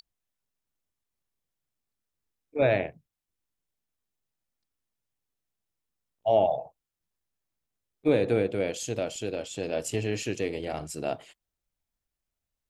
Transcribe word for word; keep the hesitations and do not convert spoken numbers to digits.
对，哦，对对对，是的，是的，是的，其实是这个样子的。